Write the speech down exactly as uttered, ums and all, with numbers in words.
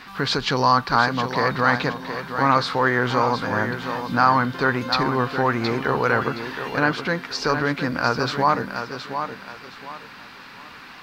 for such a long time. Okay, I drank it when I was four years old, and now I'm thirty-two or forty-eight or whatever, and I'm still drinking uh, this water.